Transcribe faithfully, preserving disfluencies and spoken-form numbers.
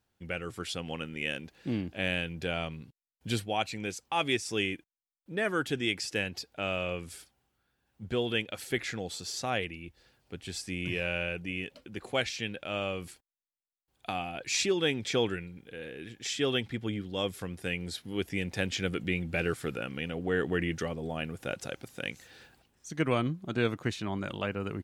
better for someone in the end. Mm. And um, just watching this, obviously, never to the extent of building a fictional society, but just the uh, the the question of uh, shielding children, uh, shielding people you love from things with the intention of it being better for them. You know, where where do you draw the line with that type of thing? It's a good one. I do have a question on that later that we